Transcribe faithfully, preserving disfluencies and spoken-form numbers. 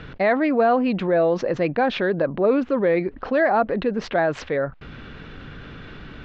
Every well he drills is a gusher that blows the rig clear up into the stratosphere.